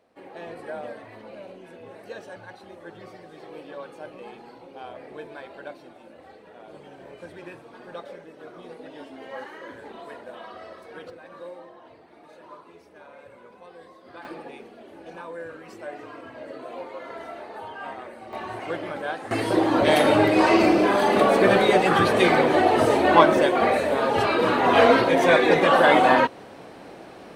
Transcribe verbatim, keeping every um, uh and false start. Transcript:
And uh, yes, I'm actually producing the music video on Sunday uh, with my production team. Because uh, we did production video, music videos before with uh, Rachel Ango, Michelle Bautista, Your Colors, back in the day. And now we're restarting um, working on that. And it's going to be an interesting concept. Uh, it's a contemporary dance.